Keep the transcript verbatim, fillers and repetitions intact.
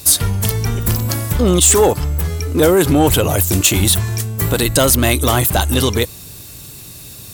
Mm, sure, there is more to life than cheese, but it does make life that little bit